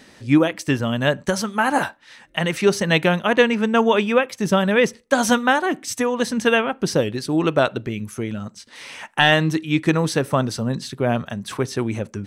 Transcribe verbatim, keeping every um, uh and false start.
U X designer doesn't matter. And if you're sitting there going, I don't even know what a U X designer is, doesn't matter. Still listen to their episode. It's all about the being freelance. And you can also find us on Instagram and Twitter. We have the